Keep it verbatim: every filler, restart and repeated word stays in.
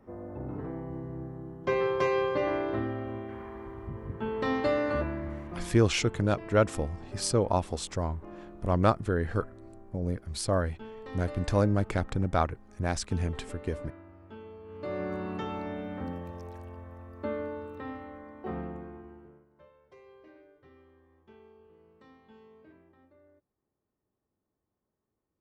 I feel shooken up dreadful. He's so awful strong. But I'm not very hurt. Only I'm sorry, and I've been telling my captain about it and asking him to forgive me.